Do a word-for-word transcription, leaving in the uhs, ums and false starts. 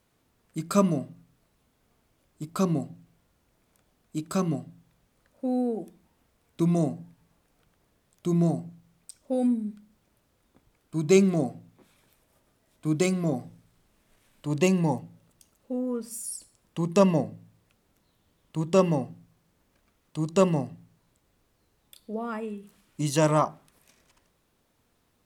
Yıkamu, yıkamu, yıkamu. Hu. Tumo, tumo. Hum. Tudengmo, tudengmo, tudengmo. Hus. Tutamo, tutamo, tutamo. Why? Ijara.